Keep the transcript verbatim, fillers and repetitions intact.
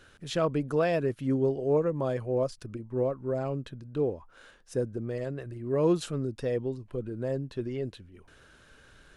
"I shall be glad if you will order my horse to be brought round to the door," said the man, and he rose from the table to put an end to the interview.